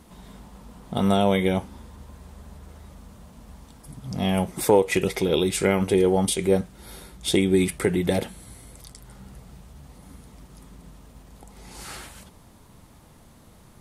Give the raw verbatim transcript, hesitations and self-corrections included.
And there we go. Now, fortunately, at least round here, once again, C B's pretty dead.